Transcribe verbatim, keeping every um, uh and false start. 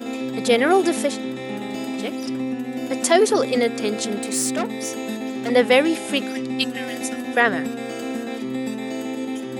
a general deficient object, a total inattention to stops, and a very frequent ignorance of grammar.